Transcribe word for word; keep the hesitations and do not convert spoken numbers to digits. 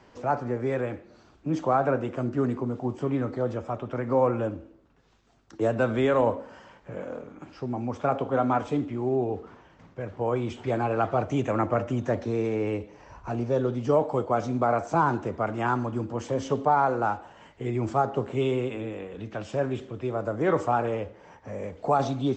dimostrato di avere in squadra dei campioni come Cuzzolino, che oggi ha fatto tre gol e ha davvero eh, insomma, mostrato quella marcia in più per poi spianare la partita, una partita che a livello di gioco è quasi imbarazzante. Parliamo di un possesso palla e di un fatto che eh, l'Italservice poteva davvero fare eh, quasi dieci